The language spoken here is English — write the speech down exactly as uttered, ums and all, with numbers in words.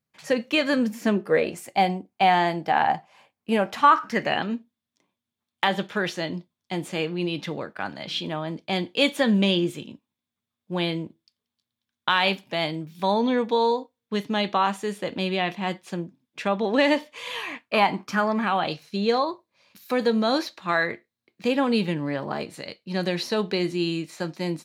So give them some grace and, and uh, you know, talk to them as a person and say, we need to work on this, you know, and, and it's amazing when I've been vulnerable with my bosses that maybe I've had some trouble with and tell them how I feel. For the most part, they don't even realize it. You know, they're so busy, something's